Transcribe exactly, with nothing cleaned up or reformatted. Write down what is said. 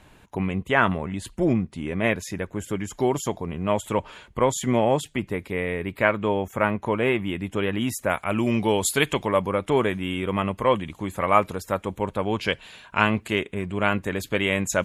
Commentiamo gli spunti emersi da questo discorso con il nostro prossimo ospite, che è Riccardo Francolevi, editorialista, a lungo stretto collaboratore di Romano Prodi, di cui fra l'altro è stato portavoce anche durante l'esperienza